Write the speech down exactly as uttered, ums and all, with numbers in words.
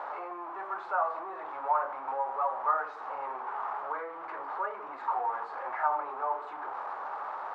In different styles of music, you want to be more well-versed in where you can play these chords and how many notes you can